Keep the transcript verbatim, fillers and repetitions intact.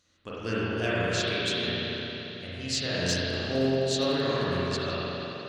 But little ever escapes him, and he says that the whole Southern army is up.